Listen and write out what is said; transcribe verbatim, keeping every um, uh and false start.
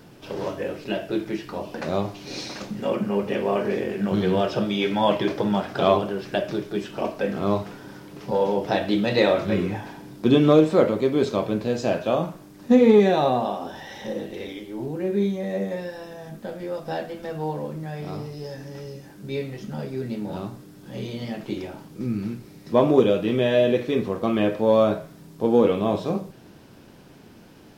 Så var det att släppa ut buskapen. Ja. Nå, nå det var, nå mm. det var så mycket mat ut på marken ja. Och släppa ut buskapen. Ja. Och färdig med det arbetet. Mm. Men du, när förde dere buskapen till Sätra? Ja, det gjorde vi då vi var färdiga med vårorna i ja. begynnelsen av juni månad. Ja. I den här tiden. Mm. Var mora di med, eller kvinnfolkan med på, på vårorna också?